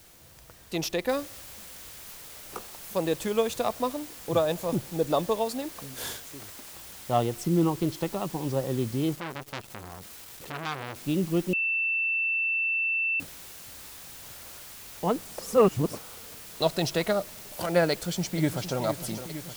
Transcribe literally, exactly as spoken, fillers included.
Den Stecker von der Türleuchte abmachen oder einfach mit Lampe rausnehmen. Ja, jetzt ziehen wir noch den Stecker von unserer L E D. Gegendrücken. Und so, Schluss. Noch den Stecker von der elektrischen Spiegelverstellung abziehen.